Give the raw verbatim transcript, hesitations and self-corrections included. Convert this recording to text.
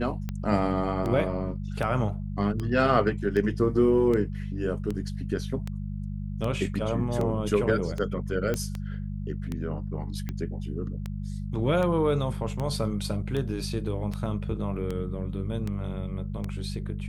lien. Un, ouais, carrément. Un lien avec les méthodos et puis un peu d'explication. Non, je suis et puis carrément tu, tu, tu regardes curieux, si ouais. ça t'intéresse. Et puis on peut en discuter quand tu veux. Là. Ouais, ouais, ouais, non, franchement, ça me, ça me plaît d'essayer de rentrer un peu dans le, dans le domaine maintenant que je sais que tu